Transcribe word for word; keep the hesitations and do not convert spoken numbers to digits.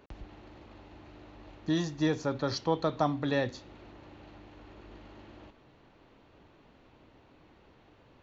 Пиздец, это что-то там, блядь.